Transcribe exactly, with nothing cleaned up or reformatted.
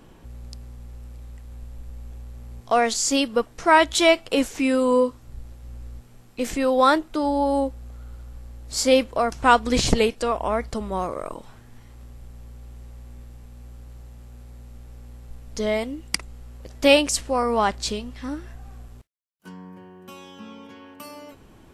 or save a project. If you if you want to save or publish later or tomorrow, then thanks for watching, huh?